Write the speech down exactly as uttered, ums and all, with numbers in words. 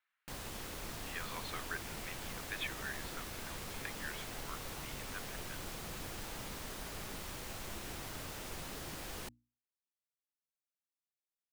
He has also written many obituaries of notable figures for the Independent.